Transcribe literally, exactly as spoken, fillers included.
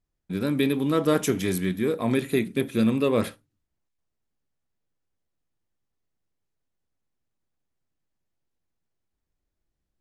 Neden? Beni bunlar daha çok cezbediyor. Amerika'ya gitme planım da var.